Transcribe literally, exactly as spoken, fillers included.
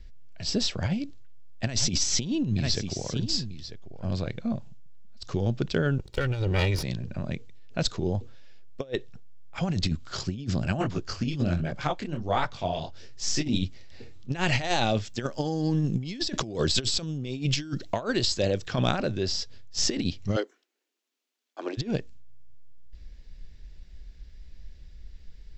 is this right? And I see Scene Music and I see Awards. Scene Music Awards. I was like, oh, that's cool. But they're they're another magazine, and I'm like, that's cool. But I want to do Cleveland. I want to put Cleveland on the map. How can a Rock Hall city not have their own music awards? There's some major artists that have come out of this city. Right. I'm going to do it.